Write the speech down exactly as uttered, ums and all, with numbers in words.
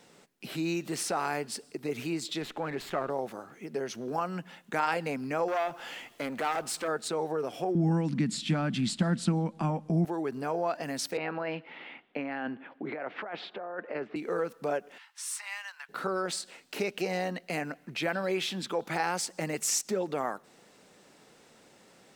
he decides that he's just going to start over. There's one guy named Noah, and God starts over. The whole world gets judged. He starts o- over with Noah and his family, and we got a fresh start as the earth, but sin and the curse kick in, and generations go past, and it's still dark.